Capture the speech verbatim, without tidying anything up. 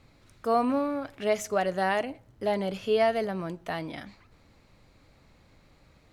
¿Cómo resguardar la energía de la montaña?